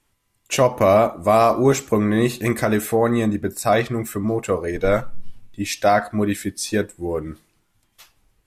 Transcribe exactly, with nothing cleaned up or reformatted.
Chopper war ursprünglich in Kalifornien die Bezeichnung für Motorräder, die stark modifiziert wurden.